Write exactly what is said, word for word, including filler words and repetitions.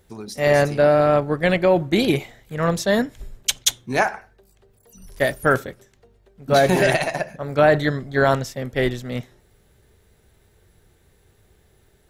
And uh, we're gonna go B. You know what I'm saying? Yeah. Okay, perfect. I'm glad you're, I'm glad you're you're on the same page as me.